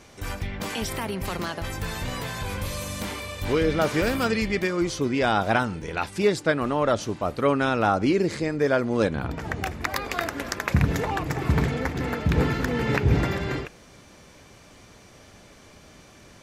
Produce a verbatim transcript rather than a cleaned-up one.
Estar informado. Pues la ciudad de Madrid vive hoy su día grande, la fiesta en honor a su patrona, la Virgen de la Almudena.